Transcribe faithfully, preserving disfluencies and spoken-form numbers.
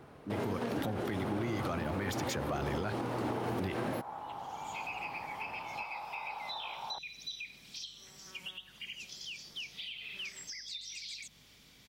Niinku komppii niinku liigan ja mestiksen välillä. Niin